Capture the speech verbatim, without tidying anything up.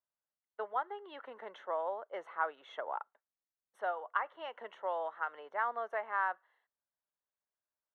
The one thing you can control is how you show up. So I can't control how many downloads I have.